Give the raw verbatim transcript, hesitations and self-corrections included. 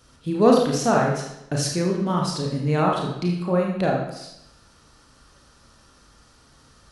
He was, besides, a skilled master in the art of decoying doves.